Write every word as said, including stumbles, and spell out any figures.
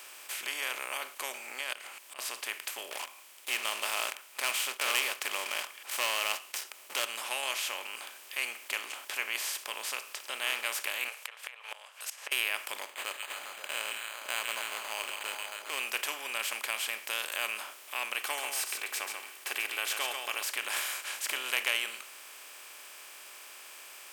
flera gånger, alltså typ två innan det här, kanske tre till och med, för att den har sån enkel premiss på något sätt. Den är en ganska enkel film att se på något sätt, även om den har lite undertoner som kanske inte en amerikansk liksom thrillerskapare skulle, skulle lägga in.